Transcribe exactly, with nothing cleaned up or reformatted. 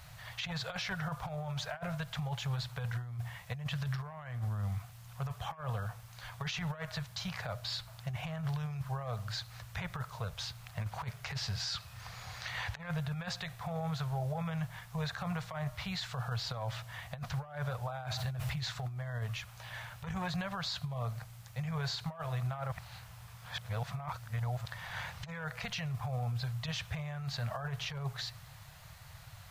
She has ushered her poems out of the tumultuous bedroom and into the drawing room or the parlor, where she writes of teacups and hand-loomed rugs, paper clips, and quick kisses. They are the domestic poems of a woman who has come to find peace for herself and thrive at last in a peaceful marriage, but who is never smug and who is smartly not a... They are kitchen poems of dishpans and artichokes